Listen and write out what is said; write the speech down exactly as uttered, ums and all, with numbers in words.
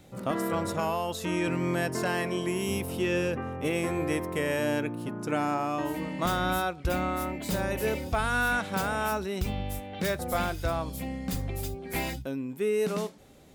Dat Frans Hals hier met zijn liefje in dit kerkje trouwen. Maar dankzij de paling werd Spaardam een wereld